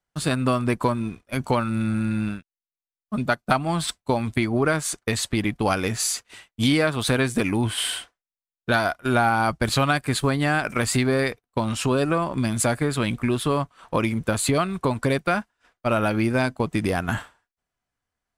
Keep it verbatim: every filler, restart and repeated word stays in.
en donde con, con, contactamos con figuras espirituales, guías o seres de luz. La, la persona que sueña recibe consuelo, mensajes o incluso orientación concreta para la vida cotidiana.